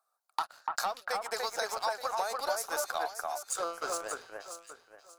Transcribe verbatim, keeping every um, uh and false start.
あ、完璧でございます。あ、これマイグラスですか？そうですね。